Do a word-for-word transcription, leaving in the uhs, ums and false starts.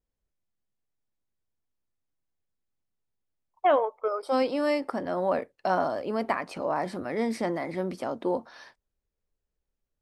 对，我比如说，因为可能我呃，因为打球啊什么认识的男生比较多，